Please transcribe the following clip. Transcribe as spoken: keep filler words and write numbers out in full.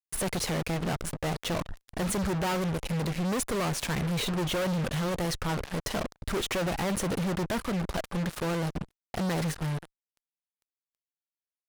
The secretary gave it up as a bad job, and simply bargained with him that if he missed the last train, he should rejoin him at Halliday's private hotel, to which Trevor answered that he would be back on the platform before eleven, and made his way out.